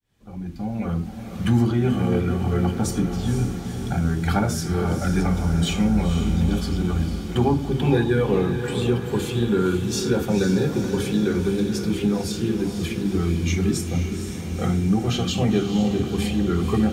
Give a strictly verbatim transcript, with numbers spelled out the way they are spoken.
Permettant euh, d'ouvrir euh, leur, leur perspective euh, grâce euh, à des interventions euh, diverses et variées. Nous recrutons d'ailleurs euh, plusieurs profils euh, d'ici la fin de l'année, des profils d'analystes financiers, des profils de juristes. Euh, nous recherchons également des profils commerciaux.